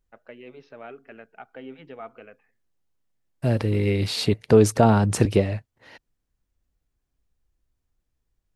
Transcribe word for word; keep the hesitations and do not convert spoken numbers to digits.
आपका ये भी सवाल गलत, आपका ये भी जवाब गलत है। अरे शिट, तो इसका आंसर क्या है?